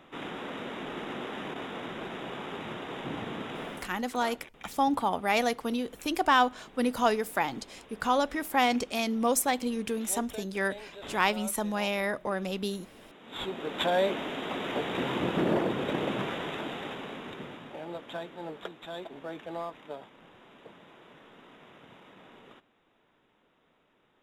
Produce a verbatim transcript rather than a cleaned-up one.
Kind of like a phone call, right? Like when you think about when you call your friend, you call up your friend and most likely you're doing something. You're driving somewhere or maybe super tight. End up tightening them too tight and breaking off the